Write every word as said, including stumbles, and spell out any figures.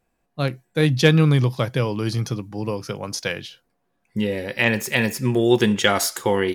Like, they genuinely look like they were losing to the Bulldogs at one stage. Yeah, and it's and it's more than just Corey